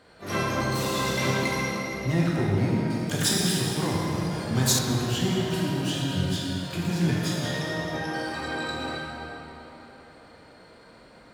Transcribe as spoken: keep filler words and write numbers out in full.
Μια εκπομπή ταξίδι στον χρόνο μέσα από το ζύγιο της μουσικής και της λέξης.